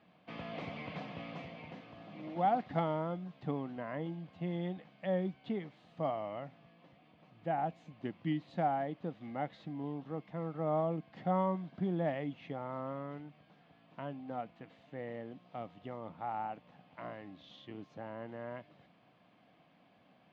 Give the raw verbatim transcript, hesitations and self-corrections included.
Welcome to nineteen eighty-four. That's the B-side of Maximum Rock and Roll compilation, and not the film of John Hart and Susanna.